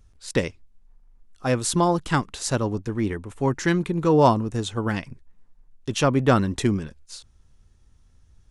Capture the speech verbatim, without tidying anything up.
Stay. I have a small account to settle with the reader before Trim can go on with his harangue. It shall be done in two minutes.